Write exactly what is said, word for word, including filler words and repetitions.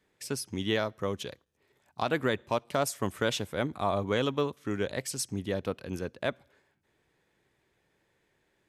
Access Media project. Other great podcasts from Fresh F M are available through the access media dot n z app